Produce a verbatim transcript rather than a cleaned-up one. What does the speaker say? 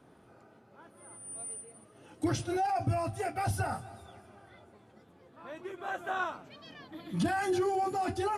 کشتنه براتی بسه هدی بسه گنج و ونداکیران